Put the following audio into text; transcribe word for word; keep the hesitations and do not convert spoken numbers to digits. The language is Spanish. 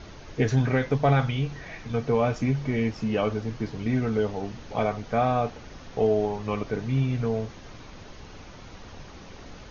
Es un reto para mí, no te voy a decir que si a veces empiezo un libro, lo dejo a la mitad o no lo termino.